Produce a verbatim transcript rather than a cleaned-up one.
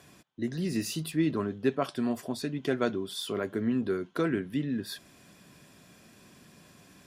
L'église est située dans le département français du Calvados, sur la commune de Colleville.